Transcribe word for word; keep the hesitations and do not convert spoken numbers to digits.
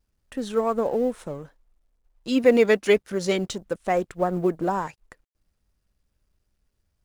It was rather awful, even if it represented the fate one would like.